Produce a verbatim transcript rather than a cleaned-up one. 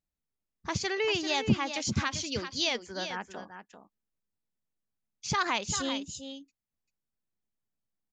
它是绿叶菜，就是它是有叶子的那种。上海青，